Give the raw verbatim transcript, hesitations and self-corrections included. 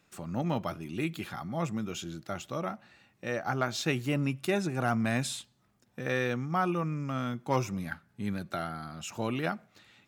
Φωνούμε, ο Παδηλίκη, χαμός, μην το συζητάς τώρα, ε, αλλά σε γενικές γραμμές, ε, μάλλον ε, κόσμια είναι τα σχόλια